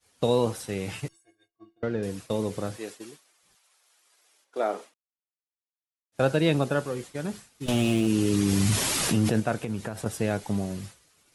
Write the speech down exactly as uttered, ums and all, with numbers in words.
todo se, se descontrole del todo, por así decirlo. Claro. Trataría de encontrar provisiones y intentar que mi casa sea como